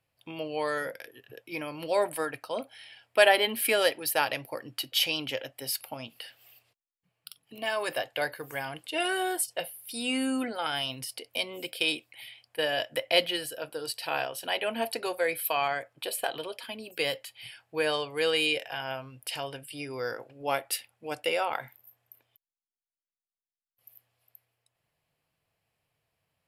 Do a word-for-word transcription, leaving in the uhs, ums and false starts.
more, you know, more vertical, but I didn't feel it was that important to change it at this point. Now with that darker brown, just a few lines to indicate the, the edges of those tiles. And I don't have to go very far, just that little tiny bit will really um, tell the viewer what, what they are.